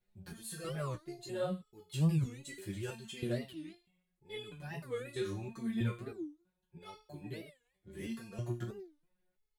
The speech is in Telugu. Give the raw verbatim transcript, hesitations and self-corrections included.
దురుసుగా ప్రవర్తించిన ఉద్యోగి గురించి ఫిర్యాదు చేయడానికి నేను బ్యాంక్ మేనేజర్ రూమ్కు వెళ్ళినప్పుడు నా గుండె వేగంగా కొట్టుకుంది.